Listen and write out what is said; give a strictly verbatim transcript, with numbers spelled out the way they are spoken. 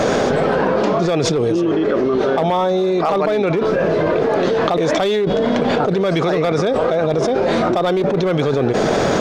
পূজা অনুষ্ঠিত হৈ আছে আমাৰ কালপানী নদীত স্থায়ী প্ৰতিমা বিসৰ্জন ঘাট আছে ঘাট আছে তাত আমি প্ৰতিমা বিসৰ্জন দিম